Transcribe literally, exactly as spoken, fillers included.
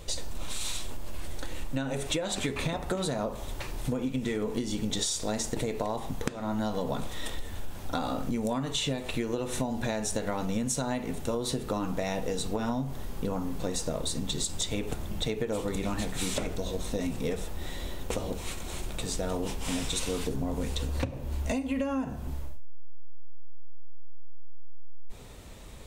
Now if just your cap goes out, what you can do is you can just slice the tape off and put on another one. Uh, you want to check your little foam pads that are on the inside. If those have gone bad as well, you want to replace those and just tape tape it over. You don't have to retape the whole thing if the whole, because that'll add just a little bit more weight to it. And you're done.